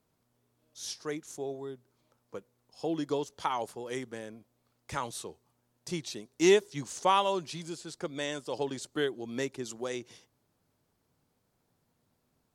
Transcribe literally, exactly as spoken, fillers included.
Straightforward, but Holy Ghost powerful, amen, counsel, teaching. If you follow Jesus' commands, the Holy Spirit will make his way